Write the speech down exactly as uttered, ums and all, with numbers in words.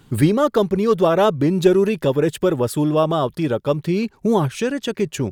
વીમા કંપનીઓ દ્વારા બિનજરૂરી કવરેજ પર વસૂલવામાં આવતી રકમથી હું આશ્ચર્યચકિત છું.